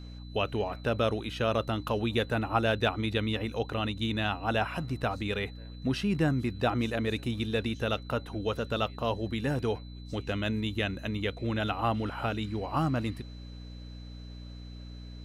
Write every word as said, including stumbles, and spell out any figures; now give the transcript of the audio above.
وتعتبر إشارة قوية على دعم جميع الأوكرانيين على حد تعبيره، مشيدا بالدعم الأمريكي الذي تلقته وتتلقاه بلاده، متمنيا أن يكون العام الحالي عام الانتقال